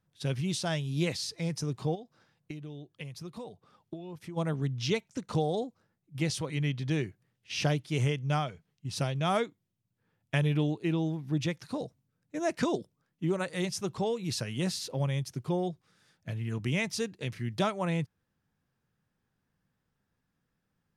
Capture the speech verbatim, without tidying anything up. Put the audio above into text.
So if you're saying, yes, answer the call, it'll answer the call. Or if you want to reject the call, guess what you need to do? Shake your head no. You say no, and it'll it'll reject the call. Isn't that cool? You want to answer the call, you say, yes, I want to answer the call, and it'll be answered. If you don't want to answer,